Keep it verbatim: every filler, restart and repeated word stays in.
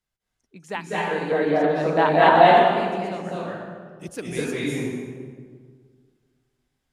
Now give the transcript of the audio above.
Exactly, Exactly, or or something something like like that, that, yeah. that, I don't think it's over. It's It's amazing. amazing.